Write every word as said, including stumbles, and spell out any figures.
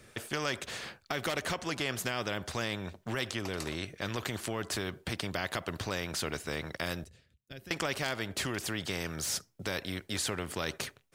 I feel like I've got a couple of games now that I'm playing regularly and looking forward to picking back up and playing sort of thing. And I think like having two or three games that you, you sort of like